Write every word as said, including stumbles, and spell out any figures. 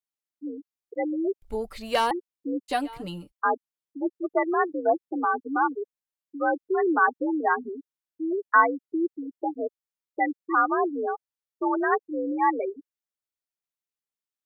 ਪੋਖਰਿਯਾਲ ਨਿਸ਼ੰਕ ਨੇ ਅੱਜ ਵਿਸ਼ਵਕਰਮਾ ਦਿਵਸ ਸਮਾਗਮਾਂ ਵਿੱਚ ਵਰਚੁਅਲ ਮਾਧਿਅਮ ਰਾਹੀਂ ਈ ਆਈ ਸੀ ਟੀ ਤਹਿਤ ਸੰਸਥਾਵਾਂ ਦੀਆਂ ਸੋਲਾਂ ਸ਼੍ਰੇਣੀਆਂ ਲਈ